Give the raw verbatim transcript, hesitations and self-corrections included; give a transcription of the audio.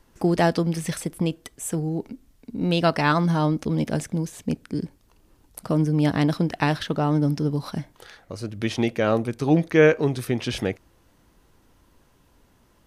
Es geht auch darum, dass ich es jetzt nicht so mega gern habe und darum nicht als Genussmittel konsumiere. Einer kommt eigentlich schon gar nicht unter der Woche. Also du bist nicht gern betrunken und du findest es schmeckt?